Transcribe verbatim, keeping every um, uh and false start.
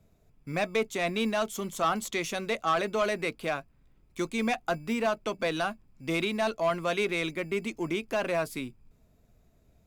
ਮੈਂ ਬੇਚੈਨੀ ਨਾਲ ਸੁੰਨਸਾਨ ਸਟੇਸ਼ਨ ਦੇ ਆਲੇ ਦੁਆਲੇ ਦੇਖਿਆ ਕਿਉਂਕਿ ਮੈਂ ਅੱਧੀ ਰਾਤ ਤੋਂ ਪਹਿਲਾਂ ਦੇਰੀ ਨਾਲ ਆਉਣ ਵਾਲੀ ਰੇਲਗੱਡੀ ਦੀ ਉਡੀਕ ਕਰ ਰਿਹਾ ਸੀ।